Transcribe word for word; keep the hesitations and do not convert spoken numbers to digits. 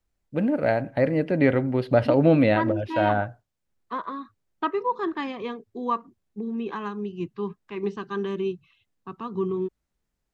Beneran, airnya tuh direbus, bahasa umum ya, Bukan bahasa. kayak, ah, ah. Tapi bukan kayak yang uap bumi alami gitu. Kayak misalkan dari apa gunung